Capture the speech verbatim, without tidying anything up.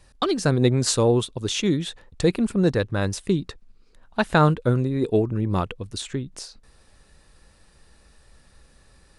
On examining the soles of the shoes taken from the dead man's feet, I found only the ordinary mud of the streets.